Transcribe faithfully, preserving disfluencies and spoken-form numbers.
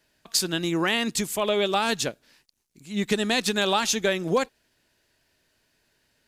oxen and he ran to follow Elijah. You can imagine Elisha going, what?